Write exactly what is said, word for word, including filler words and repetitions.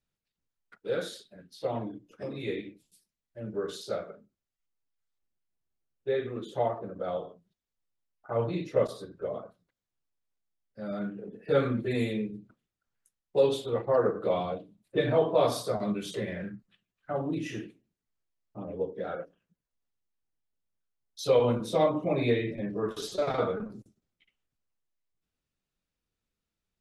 this and Psalm twenty-eight and verse seven. David was talking about how he trusted God and him being close to the heart of God can help us to understand how we should uh, look at it. So in Psalm twenty-eight and verse seven,